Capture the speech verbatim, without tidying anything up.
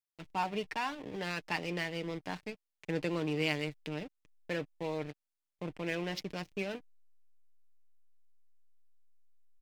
fábrica, una cadena de montaje, que no tengo ni idea de esto, ¿eh? Pero por, por poner una situación,